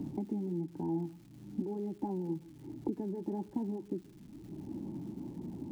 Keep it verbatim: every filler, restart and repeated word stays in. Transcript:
Это я намекаю. Более того, ты когда-то рассказывал, что